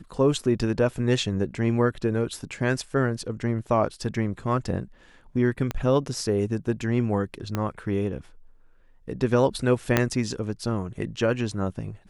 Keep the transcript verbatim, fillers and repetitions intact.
closely to the definition that dream work denotes the transference of dream thoughts to dream content, we are compelled to say that the dream work is not creative. It develops no fancies of its own, it judges nothing,